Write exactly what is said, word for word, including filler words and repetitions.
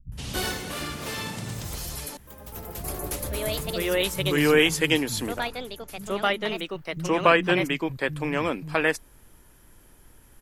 브이오에이 세계, 브이오에이 세계 뉴스입니다. 조 바이든 미국 대통령, 조 바이든 미국 대통령은, 조 바이든 미국 대통령은 팔레스